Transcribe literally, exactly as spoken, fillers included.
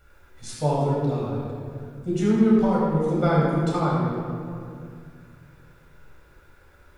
His father died. The junior partner of the bank retired.